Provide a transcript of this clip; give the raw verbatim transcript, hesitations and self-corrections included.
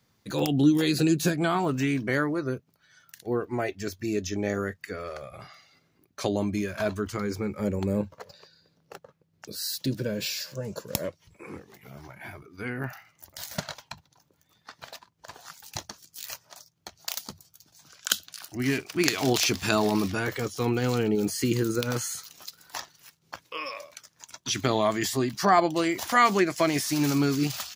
Like, oh, Blu-ray's a new technology, bear with it. Or it might just be a generic uh, Columbia advertisement, I don't know. Stupid-ass shrink wrap. There we go, I might have it there. We get, we get old Chappelle on the back of the thumbnail. I didn't even see his ass. Ugh. Chappelle, obviously, probably, probably the funniest scene in the movie.